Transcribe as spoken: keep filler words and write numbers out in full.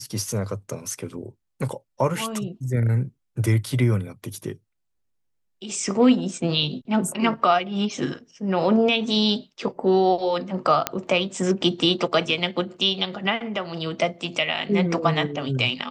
意識してなかったんですけど、なんかある日突はい。然できるようになってきて、え、すごいですね。なんか、なんかあれです。その、同じ曲を、なんか、歌い続けてとかじゃなくて、なんか、ランダムに歌ってたら、なんとかなったみたいな